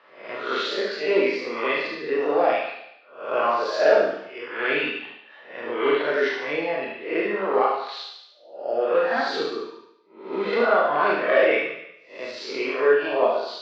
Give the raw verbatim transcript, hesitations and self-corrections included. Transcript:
and for six days the wind did the like. But on the seventh it rained, and the woodcutters ran and hid in the rocks, all but Hassebu, who did not mind betting, and stayed where he was.